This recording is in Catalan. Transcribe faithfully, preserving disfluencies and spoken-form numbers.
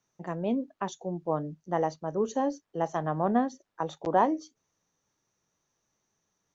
Tancament es compon de les meduses, les anemones, els coralls.